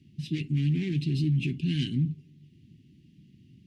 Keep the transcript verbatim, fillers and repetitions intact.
ethnic minorities in Japan